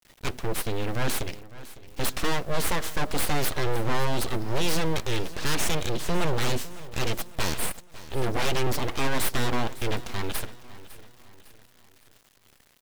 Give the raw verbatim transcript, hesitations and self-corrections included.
at Princeton University. His current research focuses on the roles of reason and passion in human life at its best, in the writings of Aristotle and of Thomas Aquinas.